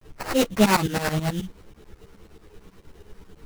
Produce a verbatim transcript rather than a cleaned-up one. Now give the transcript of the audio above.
Sit down, Marian.